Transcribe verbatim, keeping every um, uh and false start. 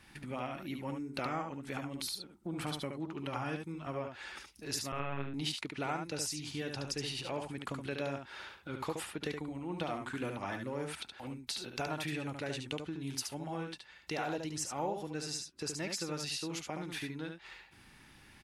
war Yvonne da und wir haben uns unfassbar gut unterhalten, aber es war nicht geplant, dass sie hier tatsächlich auch mit kompletter äh, Kopfbedeckung und Unterarmkühlern reinläuft und äh, dann natürlich auch noch gleich im Doppel Nils Frommholt, der allerdings auch, und das ist das Nächste, was ich so spannend finde,